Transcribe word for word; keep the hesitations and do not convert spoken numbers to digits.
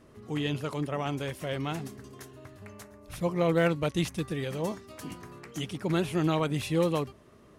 oients de Contrabanda F M. Soc l'Albert Batista Triador i aquí comença una nova edició del